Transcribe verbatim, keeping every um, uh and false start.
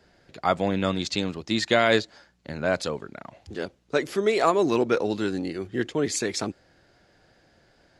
I've only known these teams with these guys, and that's over now. Yeah. Like, for me, I'm a little bit older than you. You're twenty-six. I'm